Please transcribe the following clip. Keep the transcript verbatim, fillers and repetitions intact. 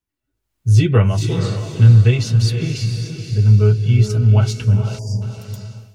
Zebra mussels, an invasive species, live in both east and west Twin Lakes.